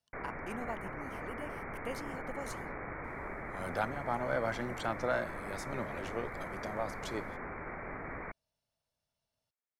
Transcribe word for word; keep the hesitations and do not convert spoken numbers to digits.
a inovativních lidech, kteří ho tvoří. Dámy a pánové, vážení přátelé, já se jmenuji Aleš Vlk a vítám vás při